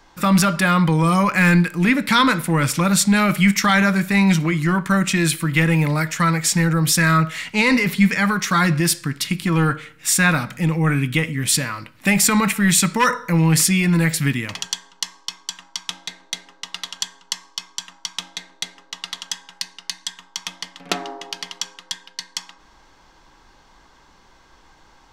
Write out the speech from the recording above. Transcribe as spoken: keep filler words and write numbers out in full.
Thumbs up down below and leave a comment for us. Let us know if you've tried other things, what your approach is for getting an electronic snare drum sound, and if you've ever tried this particular setup in order to get your sound. Thanks so much for your support, and we'll see you in the next video.